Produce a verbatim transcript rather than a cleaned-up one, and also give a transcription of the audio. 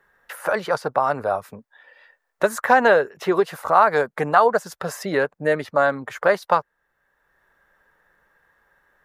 völlig aus der Bahn werfen. Das ist keine theoretische Frage. Genau das ist passiert, nämlich meinem Gesprächspartner